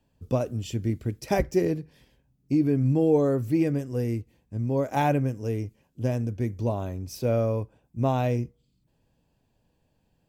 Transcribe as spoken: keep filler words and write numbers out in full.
The button should be protected even more vehemently and more adamantly than the big blind. So my